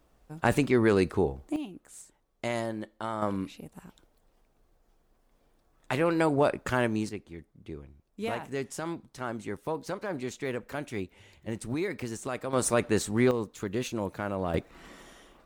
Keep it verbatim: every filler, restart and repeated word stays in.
I think you're really cool. Thanks. And um, I appreciate that. I don't know what kind of music you're doing. Yeah. Like there's sometimes you're folk, sometimes you're straight up country, and it's weird because it's like almost like this real traditional kind of like